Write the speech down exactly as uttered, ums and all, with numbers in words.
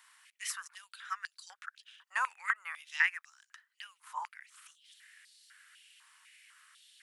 This was no common culprit, no ordinary vagabond, no vulgar thief.